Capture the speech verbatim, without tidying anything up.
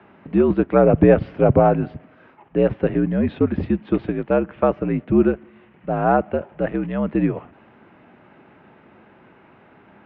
Deus declara abertos os trabalhos desta reunião e solicito ao seu secretário que faça a leitura da ata da reunião anterior.